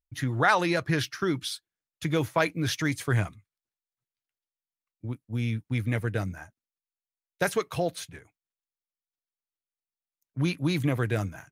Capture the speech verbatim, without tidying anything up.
to rally up his troops to go fight in the streets for him. We, we, we've never done that. That's what cults do. We, we've never done that.